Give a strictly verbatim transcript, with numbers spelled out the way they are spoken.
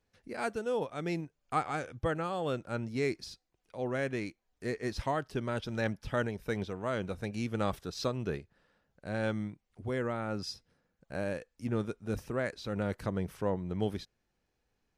Yeah, I don't know. I mean, I, I Bernal and, and Yates already, it, it's hard to imagine them turning things around, I think, even after Sunday. Um, whereas, uh, you know, the, the threats are now coming from the Movistar.